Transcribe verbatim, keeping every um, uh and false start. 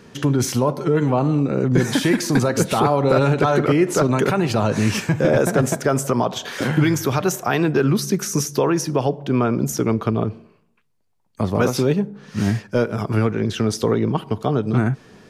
Stunde Slot irgendwann äh, mir schickst und sagst, da oder da genau, geht's und dann genau. kann ich da halt nicht. Ja, ist ganz, ganz dramatisch. Übrigens, du hattest eine der lustigsten Stories überhaupt in meinem Instagram-Kanal. Was war weißt das? du welche? Nee. Äh, haben wir heute eigentlich schon eine Story gemacht? Noch gar nicht, ne? Nee.